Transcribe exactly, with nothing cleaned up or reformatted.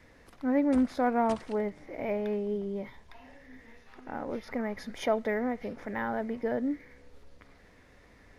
I think we can start off with a, uh, we're just going to make some shelter, I think for now that'd be good.